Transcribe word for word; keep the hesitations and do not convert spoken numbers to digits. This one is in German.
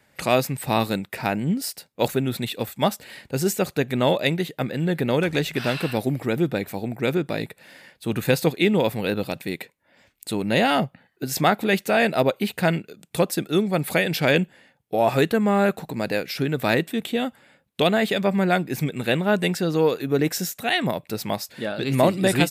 Straßen fahren kannst, auch wenn du es nicht oft machst. Das ist doch der genau eigentlich am Ende genau der gleiche Gedanke, warum Gravelbike, warum Gravelbike? So, du fährst doch eh nur auf dem Elberadweg. So, naja, es mag vielleicht sein, aber ich kann trotzdem irgendwann frei entscheiden, oh, heute mal, guck mal, der schöne Waldweg hier, donner ich einfach mal lang, ist mit einem Rennrad, denkst du ja so, überlegst es dreimal, ob du das machst. Ja, mit einem Mountainbike hast